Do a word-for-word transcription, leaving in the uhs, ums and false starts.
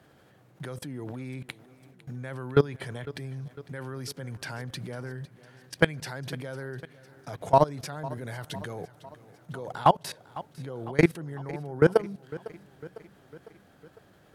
go through your week, never really connecting, never really spending time together. Spending time together, uh, quality time, you're going to have to go go out, go away from your normal rhythm,